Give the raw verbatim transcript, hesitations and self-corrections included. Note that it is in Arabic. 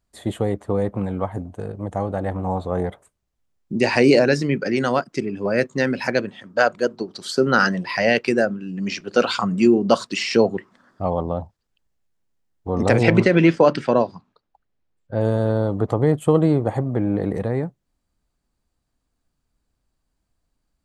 في شوية هوايات من الواحد متعود عليها من هو صغير. دي حقيقة، لازم يبقى لينا وقت للهوايات، نعمل حاجة بنحبها بجد وتفصلنا عن الحياة كده اللي مش بترحم دي وضغط الشغل. اه والله. انت بتحب والله. تعمل ايه في وقت فراغك؟ آه بطبيعة شغلي بحب ال- القراية.